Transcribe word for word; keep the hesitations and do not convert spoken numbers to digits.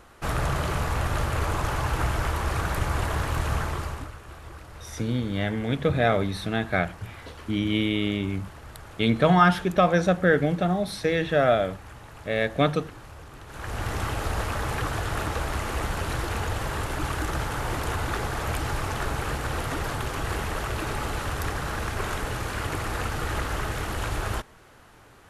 Sim, é muito real isso, né, cara? E então acho que talvez a pergunta não seja é, quanto.